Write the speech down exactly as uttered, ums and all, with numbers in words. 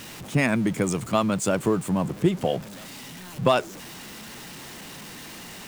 can because of comments I've heard from other people. But